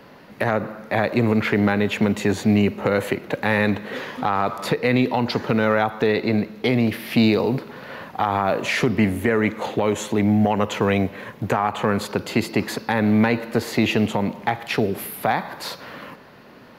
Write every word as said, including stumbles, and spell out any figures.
Our, our inventory management is near perfect, and uh, to any entrepreneur out there in any field, uh, should be very closely monitoring data and statistics and make decisions on actual facts